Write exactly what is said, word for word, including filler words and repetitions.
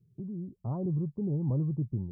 ఇది ఆయన వృత్తినే మలుపు తిప్పింది.